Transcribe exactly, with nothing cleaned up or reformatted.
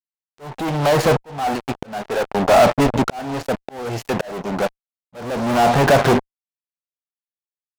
क्योंकि मैं सबको मालिक बना के रखूंगा, अपनी दुकान में सबको हिस्सेदारी दूंगा, मतलब मुनाफे का